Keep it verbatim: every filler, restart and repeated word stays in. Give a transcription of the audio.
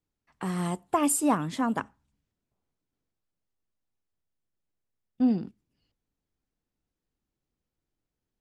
啊、大西洋上的。嗯，